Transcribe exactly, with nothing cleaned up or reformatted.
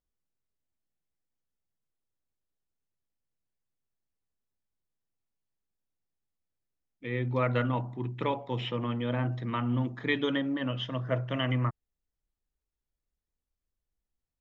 Eh, guarda, no, purtroppo sono ignorante, ma non credo nemmeno, sono cartoni animati.